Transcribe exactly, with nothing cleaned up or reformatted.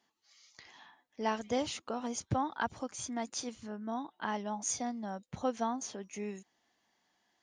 L'Ardèche correspond approximativement à l'ancienne province du